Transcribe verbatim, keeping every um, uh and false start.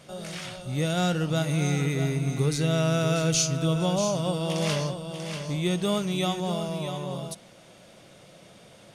یه اربعین گذشت و با یه دنیا